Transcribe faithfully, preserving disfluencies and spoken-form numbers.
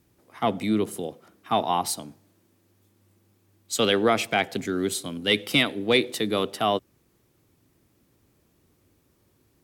How beautiful, how awesome. So they rush back to Jerusalem. They can't wait to go tell